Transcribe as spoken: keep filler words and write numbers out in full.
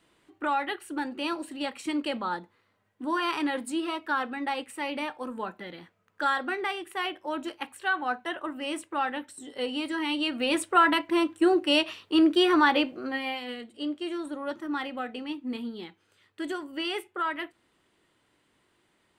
Products बनते हैं उस रिएक्शन के बाद, वो है एनर्जी है, कार्बन डाइऑक्साइड है और वाटर है। कार्बन डाइऑक्साइड और जो एक्स्ट्रा वाटर और वेस्ट प्रोडक्ट्स, ये जो हैं ये वेस्ट प्रोडक्ट हैं, क्योंकि इनकी हमारे इनकी जो ज़रूरत हमारी बॉडी में नहीं है। तो जो वेस्ट प्रोडक्ट